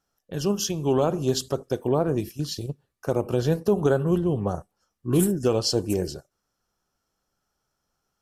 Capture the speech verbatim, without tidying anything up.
És un singular i espectacular edifici que representa un gran ull humà, l'ull de la saviesa.